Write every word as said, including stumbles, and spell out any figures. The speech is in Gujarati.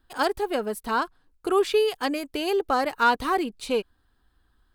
અર્થવ્યવસ્થા કૃષિ અને તેલ પર આધારિત છે.